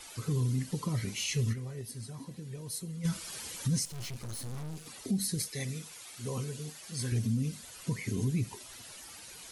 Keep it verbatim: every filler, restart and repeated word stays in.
Похиловий покаже, що вживаються заходи для усунення нестачі персоналу у системі догляду за людьми похилого віку.